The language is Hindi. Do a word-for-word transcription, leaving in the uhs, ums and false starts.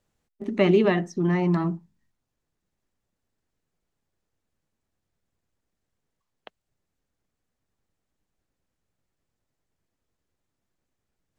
तो पहली बार सुना है नाम।